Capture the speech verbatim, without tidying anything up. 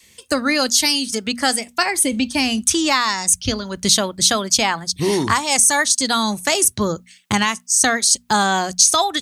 The Real changed it because at first it became T I's Killing with the Shoulder, the Shoulder Challenge. Ooh. I had searched it on Facebook and I searched uh, Shoulder,